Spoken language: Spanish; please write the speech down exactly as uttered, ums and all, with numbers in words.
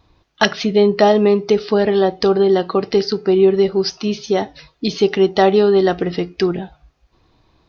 Accidentalmente fue relator de la Corte Superior de Justicia y secretario de la Prefectura.